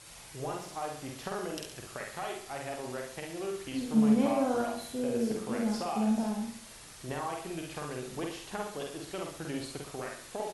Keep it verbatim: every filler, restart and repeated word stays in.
Once I've determined the correct height, I have a rectangular piece for my top rail that is the correct size. Now I can determine which template is going to produce the correct profile.